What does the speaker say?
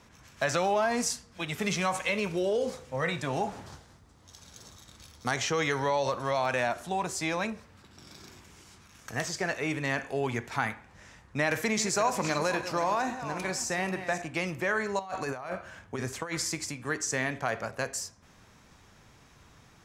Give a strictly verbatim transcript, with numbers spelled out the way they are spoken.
As always, when you're finishing off any wall or any door, make sure you roll it right out, floor to ceiling, and that's just going to even out all your paint. Now, to finish this off, I'm going to let it dry, and then I'm going to sand it back again, very lightly though, with a three sixty grit sandpaper. That's